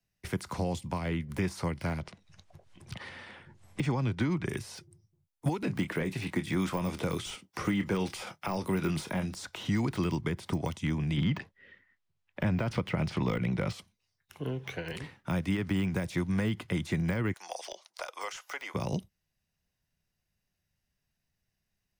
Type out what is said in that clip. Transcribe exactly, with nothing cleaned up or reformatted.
if it's caused by this or that. If you want to do this, wouldn't it be great if you could use one of those pre-built algorithms and skew it a little bit to what you need? And that's what transfer learning does. Okay. Idea being that you make a generic model that works pretty well,